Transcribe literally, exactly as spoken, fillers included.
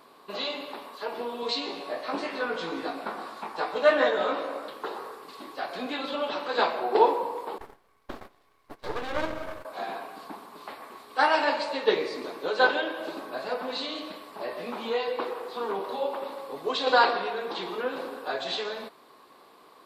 살포시 탐색전을 줍니다. 자, 그 다음에는 자, 등기는 손을 바꿔잡고 이번에는 따라가기 스텝이 되겠습니다. 여자를 살포시 등기에 손을 놓고 모셔다 드리는 기분을 주시면